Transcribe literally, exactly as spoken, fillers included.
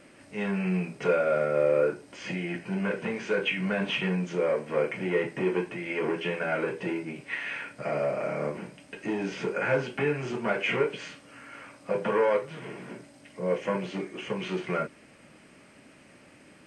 in the see, things that you mentioned of uh, creativity, originality, uh, is has been my trips abroad uh, from from Switzerland.